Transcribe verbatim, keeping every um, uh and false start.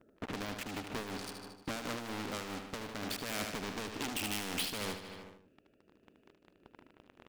production, because not only are we both on staff, but we're both engineers, so